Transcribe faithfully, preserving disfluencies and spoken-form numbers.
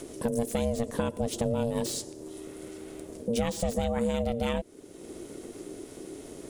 of the things accomplished among us, just as they were handed down